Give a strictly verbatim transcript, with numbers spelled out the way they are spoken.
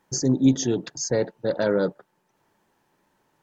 "In Egypt," said the Arab.